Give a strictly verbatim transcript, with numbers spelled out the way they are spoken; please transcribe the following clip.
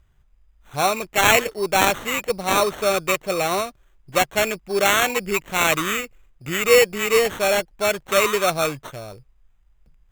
हम काल्हि उदासीक भाव सँ देखलहुँ जखन पुरान भिखारी धीरे धीरे सड़क पर चलि रहल छल।